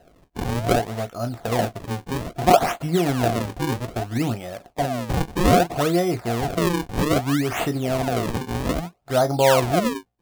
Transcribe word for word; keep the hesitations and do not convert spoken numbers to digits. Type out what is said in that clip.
but it was like unfair because you're not stealing that M P, you're just reviewing it. And like, oh yeah, so let's review your shitty anime. Dragon Ball Z,